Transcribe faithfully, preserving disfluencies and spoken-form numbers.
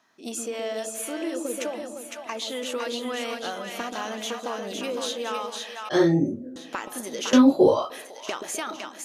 一些思虑会重，还是说因为呃发达了之后，你越是要嗯把自己的生活表象